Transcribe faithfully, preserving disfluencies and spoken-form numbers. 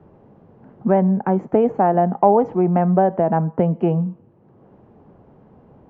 When I stay silent, always remember that I'm thinking.